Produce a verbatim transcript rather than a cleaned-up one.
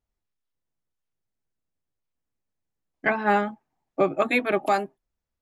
Ajá. O- ok, pero ¿cuánto?